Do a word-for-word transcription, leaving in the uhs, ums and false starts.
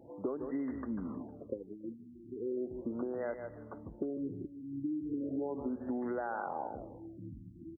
Don Jay-Z est un million de dollars.